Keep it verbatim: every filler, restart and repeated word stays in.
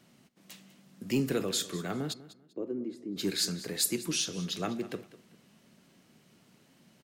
Dintre dels programes poden distingir-se'n tres tipus segons l'àmbit de